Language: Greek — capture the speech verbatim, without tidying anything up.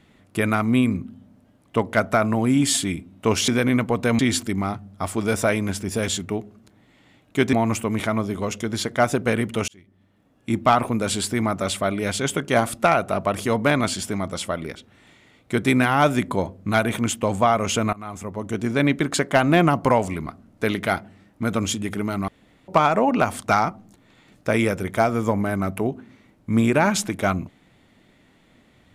και να μην το κατανοήσει το σι δεν είναι ποτέ σύστημα, αφού δεν θα είναι στη θέση του, και ότι μόνο στο μηχανοδηγός, και ότι σε κάθε περίπτωση υπάρχουν τα συστήματα ασφαλείας, έστω και αυτά τα απαρχαιωμένα συστήματα ασφαλείας, και ότι είναι άδικο να ρίχνεις το βάρος σε έναν άνθρωπο και ότι δεν υπήρξε κανένα πρόβλημα τελικά με τον συγκεκριμένο άνθρωπο. Παρόλα αυτά, τα ιατρικά δεδομένα του μοιράστηκαν